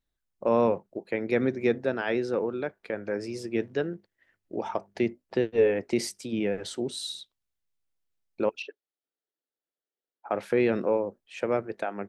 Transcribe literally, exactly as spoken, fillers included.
اه وكان جامد جدا، عايز اقول لك كان لذيذ جدا. وحطيت آه، تيستي آه، صوص. لو ش- حرفيا اه شبه بتاع